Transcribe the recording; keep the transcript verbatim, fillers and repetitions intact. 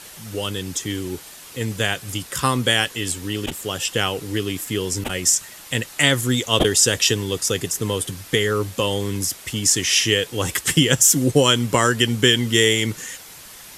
one and two, in that the combat is really fleshed out, really feels nice, and every other section looks like it's the most bare bones piece of shit, like P S one bargain bin game.